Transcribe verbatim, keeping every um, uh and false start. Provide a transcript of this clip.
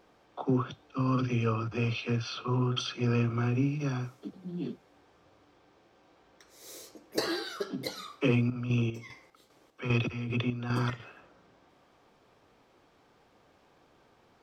custodio de Jesús y de María, en mi peregrinar